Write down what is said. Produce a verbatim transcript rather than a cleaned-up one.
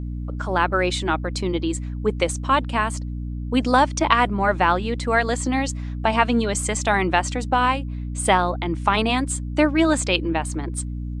collaboration opportunities with this podcast, we'd love to add more value to our listeners by having you assist our investors buy, sell, and finance their real estate investments.